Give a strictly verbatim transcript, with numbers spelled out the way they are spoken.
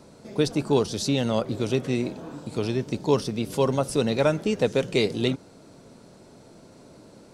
Questi corsi siano i cosiddetti, i cosiddetti corsi di formazione garantita perché le